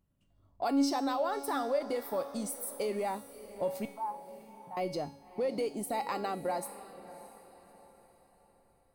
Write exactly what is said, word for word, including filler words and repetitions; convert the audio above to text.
Onitsha na one town wey dey for east area of River Niger wey dey inside Anambra State.